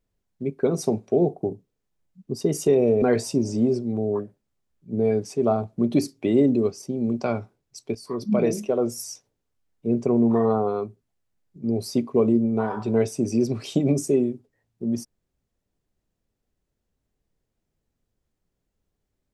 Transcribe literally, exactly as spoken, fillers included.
me cansa um pouco. Não sei se é narcisismo, né? Sei lá, muito espelho, assim, muita, as pessoas parece que elas entram numa, num ciclo ali na- de narcisismo que não sei, eu me